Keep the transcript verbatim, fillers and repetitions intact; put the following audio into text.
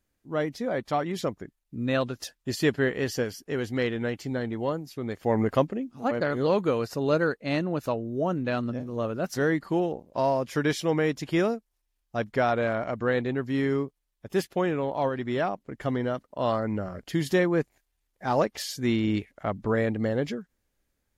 right, too. I taught you something. Nailed it. You see up here, it says it was made in nineteen ninety-one. It's when they formed the company. I like their logo. It's the letter N with a one down the yeah. middle of it. That's very cool. All traditional made tequila. I've got a, a brand interview. At this point, it'll already be out, but coming up on uh, Tuesday with Alex, the uh, brand manager.